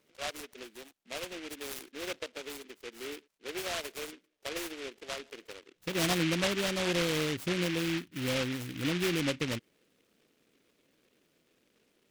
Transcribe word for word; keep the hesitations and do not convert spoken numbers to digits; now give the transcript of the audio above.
காரியத்திலையும் மனித உரிமை மீறப்பட்டது என்று சொல்லி வெளிநாடுகள் தலையிடுவதற்கு வாய்ப்பு இருக்கிறது. சரி, ஆனால் இந்த மாதிரியான ஒரு சூழ்நிலை இலங்கையிலே மட்டுமல்ல,